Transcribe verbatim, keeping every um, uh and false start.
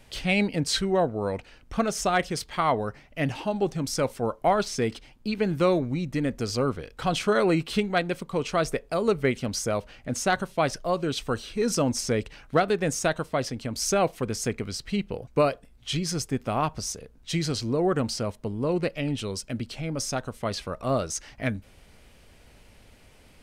came into our world, put aside his power, and humbled himself for our sake, even though we didn't deserve it. Contrarily, King Magnifico tries to elevate himself and sacrifice others for his own sake, rather than sacrificing himself for the sake of his people. But Jesus did the opposite. Jesus lowered himself below the angels and became a sacrifice for us, and